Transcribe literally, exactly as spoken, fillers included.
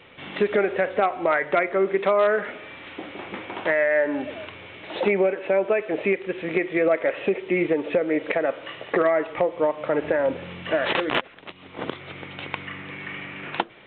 Just going to test out my Dyko guitar and see what it sounds like and see if this gives you like a sixties and seventies kind of garage punk rock kind of sound. Alright, here we go.